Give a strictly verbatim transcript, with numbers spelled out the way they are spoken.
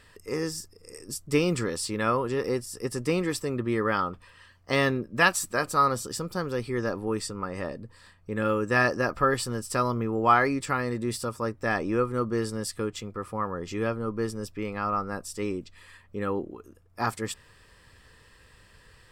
is it's dangerous, you know? It's it's a dangerous thing to be around. And that's that's honestly, sometimes I hear that voice in my head. You know, that, that person that's telling me, well, why are you trying to do stuff like that? You have no business coaching performers. You have no business being out on that stage, you know, after